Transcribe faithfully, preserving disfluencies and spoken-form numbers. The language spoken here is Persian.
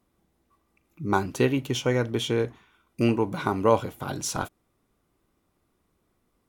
منطقی که شاید بشه اون رو به همراه فلسفه